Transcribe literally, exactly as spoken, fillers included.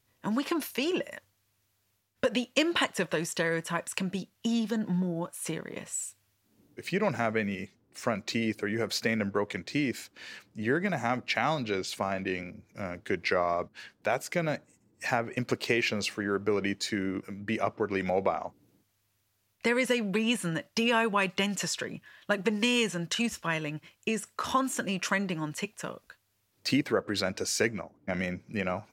and we can feel it. But the impact of those stereotypes can be even more serious. If you don't have any front teeth or you have stained and broken teeth, you're going to have challenges finding a good job. That's going to have implications for your ability to be upwardly mobile. There is a reason that D I Y dentistry, like veneers and tooth filing, is constantly trending on TikTok. Teeth represent a signal. I mean, you know,